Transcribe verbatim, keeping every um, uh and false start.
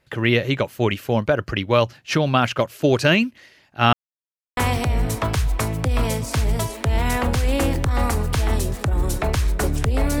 career. He got forty-four and batted pretty well. Shaun Marsh got fourteen. Um, this is where we all came from. The dream